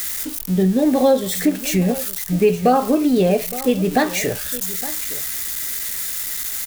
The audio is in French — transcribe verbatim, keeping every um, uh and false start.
de nombreuses sculptures, des bas-reliefs et des peintures.